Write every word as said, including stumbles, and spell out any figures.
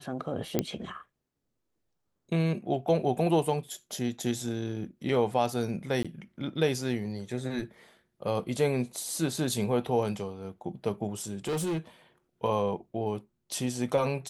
深刻的事情啊？嗯，我工我工作中其其实也有发生类类似于你，就是呃一件事事情会拖很久的故的故事，就是呃我其实刚